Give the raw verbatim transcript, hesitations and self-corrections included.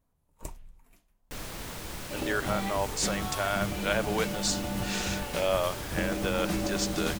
and deer hunting all at the same time. I have a witness, uh, and uh, just uh,